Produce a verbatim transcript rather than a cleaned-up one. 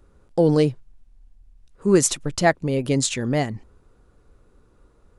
Only, who is to protect me against your men?